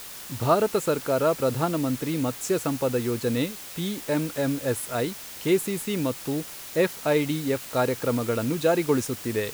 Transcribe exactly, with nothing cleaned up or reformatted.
ಭಾರತ ಸರ್ಕಾರ ಪ್ರಧಾನಮಂತ್ರಿ ಮತ್ಸ್ಯ ಸಂಪದ ಯೋಜನೆ ಪಿಎಂಎಂಎಸ್ಐ, ಕೆಸಿಸಿ ಮತ್ತು ಎಫ್ಐಡಿಎಫ್ ಕಾರ್ಯಕ್ರಮಗಳನ್ನು ಜಾರಿಗೊಳಿಸುತ್ತಿದೆ.